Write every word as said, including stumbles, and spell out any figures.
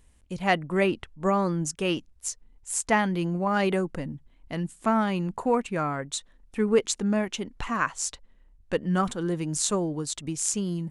It had great bronze gates, standing wide open, and fine courtyards through which the merchant passed, but not a living soul was to be seen